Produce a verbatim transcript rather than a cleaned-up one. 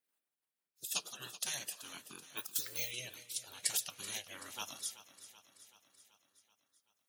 The supplement dare to do it with new units and adjust the behavior of others.